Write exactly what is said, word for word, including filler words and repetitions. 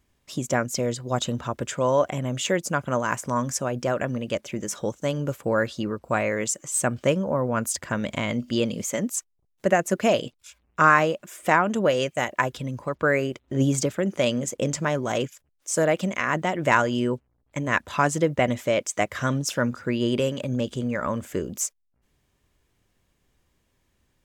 He's downstairs watching Paw Patrol, and I'm sure it's not going to last long, so I doubt I'm going to get through this whole thing before he requires something or wants to come and be a nuisance. But that's okay. I found a way that I can incorporate these different things into my life so that I can add that value and that positive benefit that comes from creating and making your own foods.